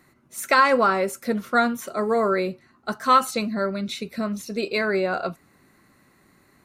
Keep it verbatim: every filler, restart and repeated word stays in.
Skywise confronts Aurori, accosting her when she comes to the area of